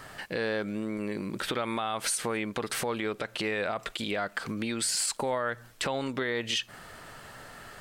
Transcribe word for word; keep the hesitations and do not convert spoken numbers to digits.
która ma w swoim portfolio takie apki jak Muse Score, Tonebridge,